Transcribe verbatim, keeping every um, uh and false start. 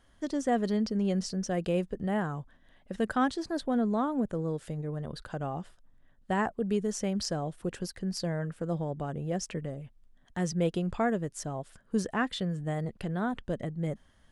It is evident in the instance I gave but now. If the consciousness went along with the little finger when it was cut off, that would be the same self which was concerned for the whole body yesterday, as making part of itself, whose actions then it cannot but admit.